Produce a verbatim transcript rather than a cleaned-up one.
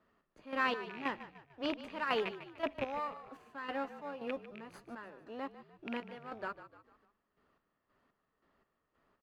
trene. Vi trente på for å få gjort mest mulig, men det var da